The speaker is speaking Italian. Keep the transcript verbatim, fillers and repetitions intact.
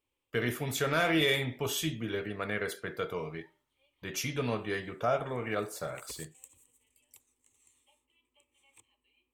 Per i funzionari è impossibile rimanere spettatori: decidono di aiutarlo a rialzarsi.